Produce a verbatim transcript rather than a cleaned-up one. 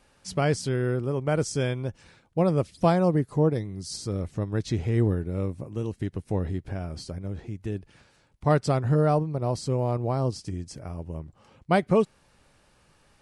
Spicer, Little Medicine, one of the final recordings uh, from Richie Hayward of Little Feat before he passed. I know he did parts on her album and also on Wild Steed's album. Mike Post.